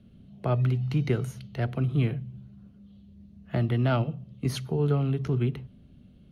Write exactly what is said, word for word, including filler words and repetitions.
public details, tap on here, and now scroll down a little bit